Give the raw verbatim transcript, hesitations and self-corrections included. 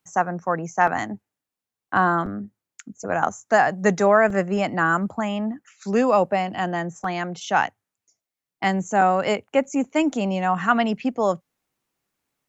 seven forty-seven. Um, let's see what else. The, the door of a Vietnam plane flew open and then slammed shut. And so it gets you thinking, you know, how many people have